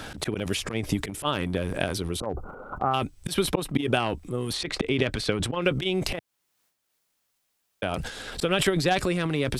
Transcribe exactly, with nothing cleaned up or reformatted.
to whatever strength you can find uh, as a result. Uh, this was supposed to be about oh, six to eight episodes. Wound up being ten. So I'm not sure exactly how many episodes